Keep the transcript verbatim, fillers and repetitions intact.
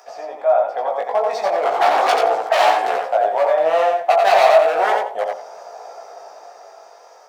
있으니까 제가 볼 때 컨디션을 자 이번에 아까 말한 대로